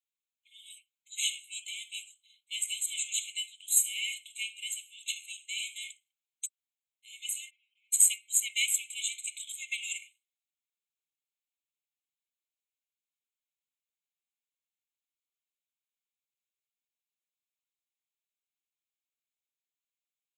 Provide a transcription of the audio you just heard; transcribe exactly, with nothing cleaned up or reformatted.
Vender, amigo. Esse desejo de que dê tudo certo, que a empresa volte a vender, né? É, mas é, esse segundo semestre eu acredito que tudo vai melhorar.